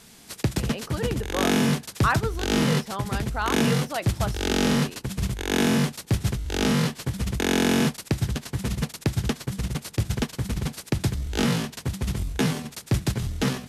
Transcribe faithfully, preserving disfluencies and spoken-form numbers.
including the book. I was looking at his home run prop, it was like plus two fifty.